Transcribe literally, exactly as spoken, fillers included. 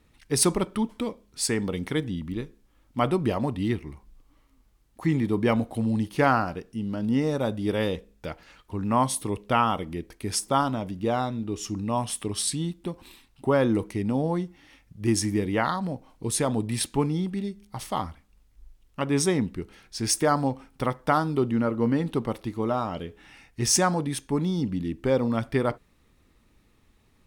E soprattutto sembra incredibile, ma dobbiamo dirlo. Quindi dobbiamo comunicare in maniera diretta col nostro target che sta navigando sul nostro sito quello che noi desideriamo o siamo disponibili a fare. Ad esempio, se stiamo trattando di un argomento particolare e siamo disponibili per una terapia